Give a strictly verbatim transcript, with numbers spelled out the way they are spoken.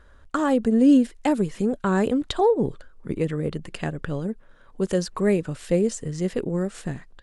"I believe everything I am told," reiterated the Caterpillar, with as grave a face as if it were a fact.